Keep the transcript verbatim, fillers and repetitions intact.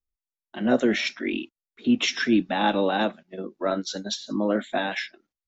Another street, Peachtree Battle Avenue, runs in a similar fashion.